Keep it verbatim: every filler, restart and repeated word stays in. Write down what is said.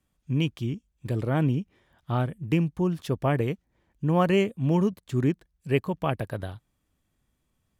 ᱱᱤᱠᱤ ᱜᱟᱞᱨᱟᱱᱤ ᱟᱨ ᱰᱤᱢᱯᱚᱞ ᱪᱳᱯᱟᱰᱮ ᱱᱚᱣᱟᱨᱮ ᱢᱩᱲᱩᱫ ᱪᱩᱨᱤᱛ ᱨᱮᱠᱚ ᱯᱟᱴᱷ ᱟᱠᱟᱫᱟ ᱾